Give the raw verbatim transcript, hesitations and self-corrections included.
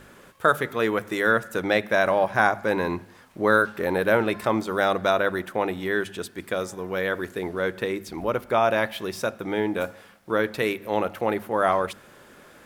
perfectly with the earth to make that all happen and work, and it only comes around about every twenty years just because of the way everything rotates. And what if God actually set the moon to rotate on a twenty-four hour